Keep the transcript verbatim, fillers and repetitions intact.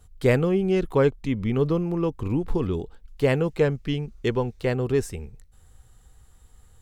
ক্যানোয়িংয়ের কয়েকটি বিনোদনমূলক রূপ হল ক্যানো ক্যাম্পিং এবং ক্যানো রেসিং।